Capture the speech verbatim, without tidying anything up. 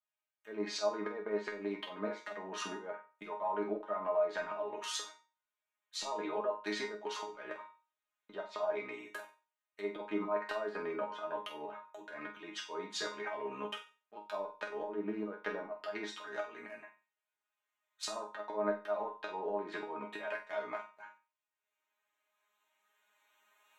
Pelissä oli V V C-liiton mestaruusyö, joka oli ukrainalaisen hallussa. Sali odotti sirkushuveja. Ja sai niitä. Ei toki Mike Tysonin osannut olla, kuten Klitschko itse oli halunnut, mutta ottelu oli liioittelematta historiallinen. Sanottakoon, että ottelu olisi voinut jäädä käymättä.